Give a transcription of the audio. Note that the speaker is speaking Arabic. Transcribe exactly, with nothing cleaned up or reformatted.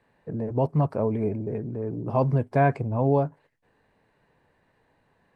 لبطنك او ل- ل- للهضم بتاعك ان هو